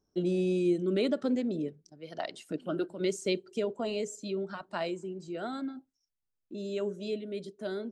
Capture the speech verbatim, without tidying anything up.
Ali no meio da pandemia, na verdade. Foi quando eu comecei, porque eu conheci um rapaz indiano e eu vi ele meditando